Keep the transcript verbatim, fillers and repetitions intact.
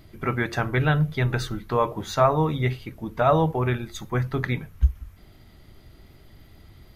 el propio Chamberlain quien resultó acusado y ejecutado por el supuesto crimen.